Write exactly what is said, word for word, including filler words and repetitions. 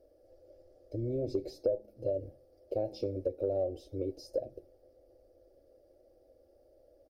The music stopped then, catching the clown's mid-step.